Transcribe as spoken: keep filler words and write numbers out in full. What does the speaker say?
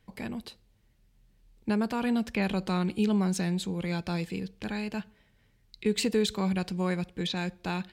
kokenut. Nämä tarinat kerrotaan ilman sensuuria tai filttereitä. Yksityiskohdat voivat pysäyttää